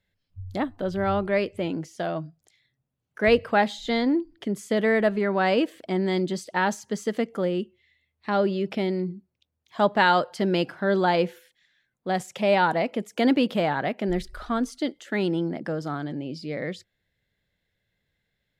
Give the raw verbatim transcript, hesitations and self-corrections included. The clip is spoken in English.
Yeah, those are all great things. So great question. Consider it of your wife, and then just ask specifically how you can help out to make her life less chaotic. It's going to be chaotic, and there's constant training that goes on in these years.